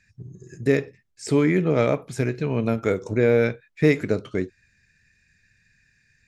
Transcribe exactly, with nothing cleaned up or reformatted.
で、そういうのがアップされても、なんかこれはフェイクだとか言って